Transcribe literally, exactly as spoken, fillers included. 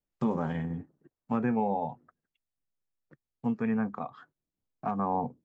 そうだね。まあでも、本当になんか、あの、